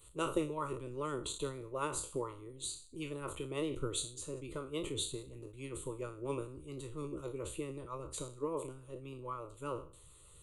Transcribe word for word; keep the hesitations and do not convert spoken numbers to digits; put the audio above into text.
Nothing more had been learned during the last four years, even after many persons had become interested in the beautiful young woman into whom Agrafena Alexandrovna had meanwhile developed.